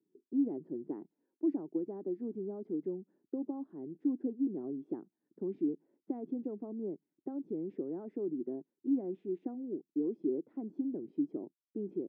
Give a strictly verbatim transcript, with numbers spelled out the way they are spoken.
依然存在。不少国家的入境要求中都包含注册疫苗一项。同时，在签证方面，当前首要受理的依然是商务、留学、探亲等需求，并且